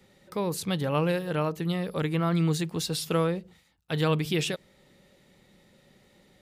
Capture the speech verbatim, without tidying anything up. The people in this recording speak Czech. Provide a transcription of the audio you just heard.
Jako jsme dělali relativně originální muziku se stroj a dělal bych ji ještě